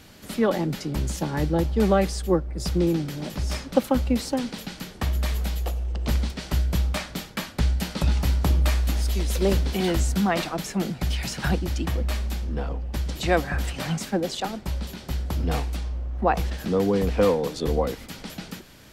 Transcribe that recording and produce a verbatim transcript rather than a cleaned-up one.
Feel empty inside, like your life's work is meaningless. What the fuck you say? Excuse me? Is my job someone who cares about you deeply? No. Did you ever have feelings for this job? No. Wife? No way in hell is it a wife.